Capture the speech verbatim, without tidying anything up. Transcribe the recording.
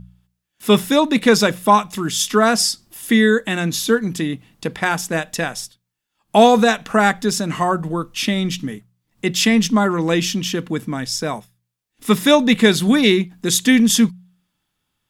Fulfilled because I fought through stress, fear, and uncertainty to pass that test. All that practice and hard work changed me. It changed my relationship with myself. Fulfilled because we, the students who